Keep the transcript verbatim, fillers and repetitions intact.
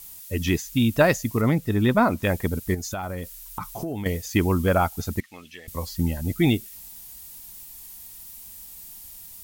è gestita è sicuramente rilevante anche per pensare a come si evolverà questa tecnologia nei prossimi anni. Quindi